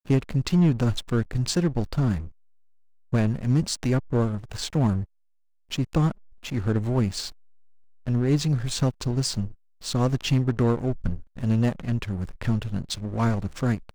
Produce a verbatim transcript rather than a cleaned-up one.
He had continued thus for a considerable time, when, amidst the uproar of the storm, she thought she heard a voice, and raising herself to listen, saw the chamber door open, and Annette enter with a countenance of wild affright.